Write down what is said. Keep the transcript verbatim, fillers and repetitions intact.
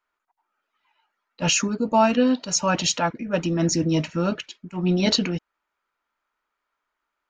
Das Schulgebäude, das heute stark überdimensioniert wirkt, dominierte durch